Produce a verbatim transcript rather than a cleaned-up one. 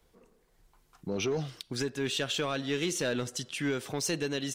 Bonjour. Vous êtes chercheur à l'I R I S et à l'Institut français d'analyse